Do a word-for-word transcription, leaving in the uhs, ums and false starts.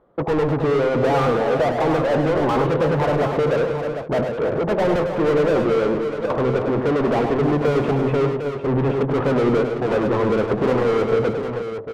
কোনো কিছু দেওয়া হয় না, এটা কাইন্ড অফ একজন মানুষের কাছে খারাপ লাগতে পারে, বাট এটা কাইন্ড অফ কি বলে যায় যে যখন এটা তুমি ফেলে দিবে আলটিমেটলি তো সেই বিষয়ে সেই জিনিসপত্র ফেলে দিবে মোবাইল যখন একটা পুরনো হয়ে গেছে